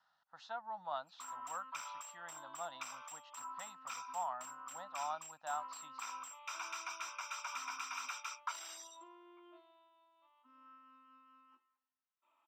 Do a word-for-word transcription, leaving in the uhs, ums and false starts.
For several months, the work of securing the money with which to pay for the farm went on without ceasing.